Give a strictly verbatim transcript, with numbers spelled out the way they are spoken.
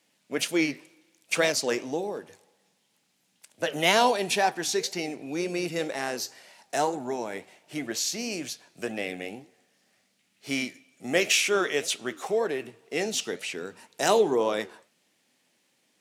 which we translate Lord. But now in chapter sixteen, we meet him as El Roi. He receives the naming. He makes sure it's recorded in Scripture. El Roi,